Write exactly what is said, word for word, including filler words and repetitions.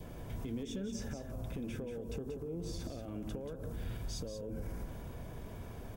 emissions, help control turbo boost, um, torque. So